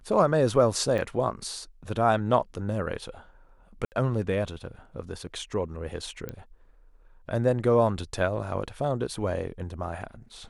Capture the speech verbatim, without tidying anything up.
So I may as well say at once that I am not the narrator, but only the editor of this extraordinary history, and then go on to tell how it found its way into my hands.